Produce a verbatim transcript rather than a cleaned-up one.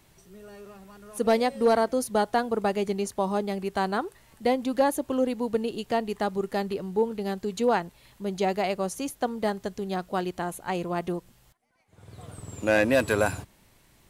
Sebanyak dua ratus batang berbagai jenis pohon yang ditanam dan juga sepuluh ribu benih ikan ditaburkan di embung dengan tujuan menjaga ekosistem dan tentunya kualitas air waduk. Nah, ini adalah